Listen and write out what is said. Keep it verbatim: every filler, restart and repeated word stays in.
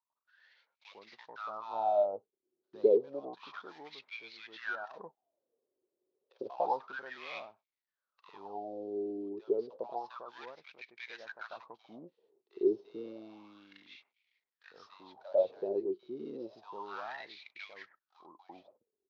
Quando faltava dez minutos, chegou meu supervisor de aula e falou assim pra mim, ó, eu tenho missão pra você agora, você vai ter que pegar essa caixa aqui, esse, esses cartões aqui, esses celulares, que é os, os,